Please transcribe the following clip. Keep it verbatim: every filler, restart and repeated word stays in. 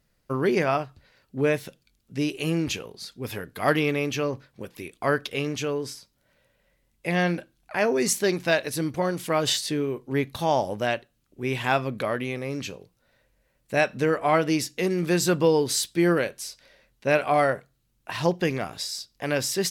Maria with the angels, with her guardian angel, with the archangels. And I always think that it's important for us to recall that we have a guardian angel, that there are these invisible spirits that are helping us and assisting